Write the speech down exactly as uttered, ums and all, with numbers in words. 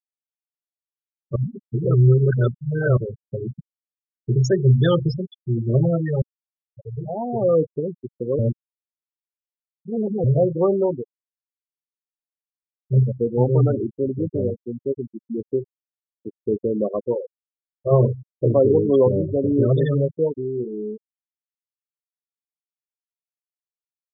Et euh, après, euh, c'est pour ça que j'aime bien un peu ça, parce que je peux vraiment aller en Ah, ok, c'est vrai. Non, non, non, dans le Groenland. Ça fait vraiment pas mal. Et pour le coup, quand on fait comme tu l'as fait, c'est quand même un rapport. Ah ouais. Par exemple, aujourd'hui, j'avais un amateur de.